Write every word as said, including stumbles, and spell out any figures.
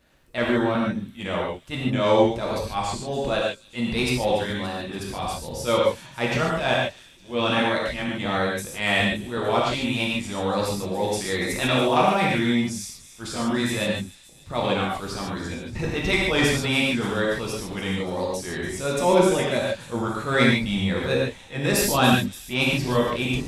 everyone, you know, didn't know that was possible, but in baseball dreamland, it is possible. So I dreamt that Will and I were at Camden Yards, and we were watching the Yankees and Orioles in the World Series, and a lot of my dreams, for some reason, probably not for some reason, they take place when the Yankees are very close to winning the World Series. So it's always like a, a recurring theme here. But in this one, the Yankees were up eight